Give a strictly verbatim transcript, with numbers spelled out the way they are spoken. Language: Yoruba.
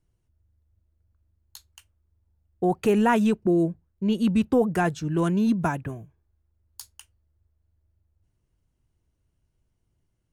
Òkè Láyípo ní ibi tó ga jùlọ ní Ìbàdàn.